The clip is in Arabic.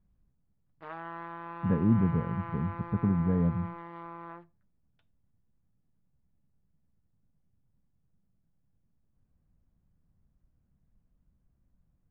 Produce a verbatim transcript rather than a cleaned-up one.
ده ايه ده ده انت انت بتاكل ازاي يا ابني؟